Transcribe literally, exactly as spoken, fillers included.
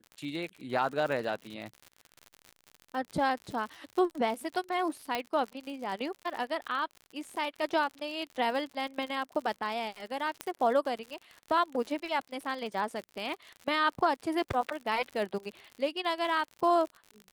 चीजें यादगार रह जाती हैं। अच्छा अच्छा। तो वैसे तो मैं उस साइड को अभी नहीं जा रही हूँ, पर अगर आप इस साइड का जो आपने ये ट्रैवल प्लान मैंने आपको बताया है, अगर आप इसे फॉलो करेंगे तो आप मुझे भी अपने साथ ले जा सकते हैं। मैं आपको अच्छे से प्रॉपर गाइड कर दूंगी। लेकिन अगर आपको